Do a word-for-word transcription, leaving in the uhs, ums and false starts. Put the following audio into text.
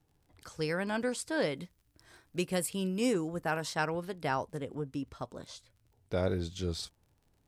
clear and understood, because he knew without a shadow of a doubt that it would be published. That is just